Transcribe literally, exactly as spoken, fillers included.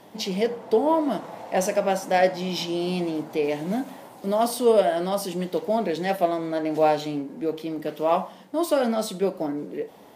A gente retoma essa capacidade de higiene interna. O nosso, nossas mitocôndrias, né, falando na linguagem bioquímica atual, não só as nossas mitocôndrias,